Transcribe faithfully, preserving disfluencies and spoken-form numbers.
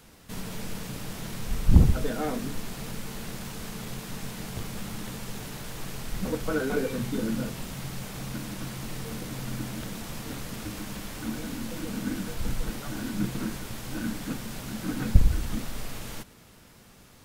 Hacia, ah, vamos para el largo sentido, ¿verdad?